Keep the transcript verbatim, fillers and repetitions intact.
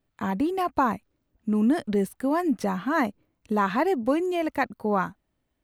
ᱟᱹᱰᱤ ᱱᱟᱯᱟᱭ ! ᱱᱩᱱᱟᱹᱜ ᱨᱟᱹᱥᱠᱟᱹᱣᱟᱱ ᱡᱟᱦᱟᱭ ᱞᱟᱦᱟᱨᱮ ᱵᱟᱹᱧ ᱧᱮᱞ ᱟᱠᱟᱫ ᱠᱚᱣᱟ ᱾